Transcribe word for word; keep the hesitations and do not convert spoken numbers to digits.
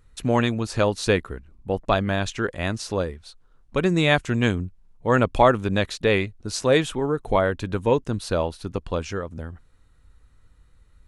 This morning was held sacred, both by master and slaves. But in the afternoon, or in a part of the next day, the slaves were required to devote themselves to the pleasure of their